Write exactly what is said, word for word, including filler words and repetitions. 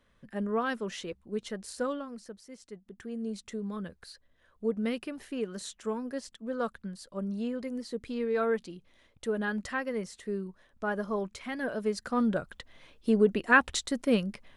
and rivalship which had so long subsisted between these two monarchs would make him feel the strongest reluctance on yielding the superiority to an antagonist who, by the whole tenor of his conduct, he would be apt to think